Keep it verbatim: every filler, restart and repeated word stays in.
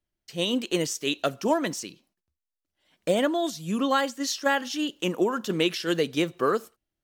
maintained in a state of dormancy. Animals utilize this strategy in order to make sure they give birth